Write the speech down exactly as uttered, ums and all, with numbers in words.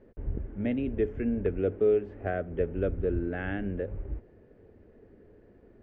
Many different developers have developed the land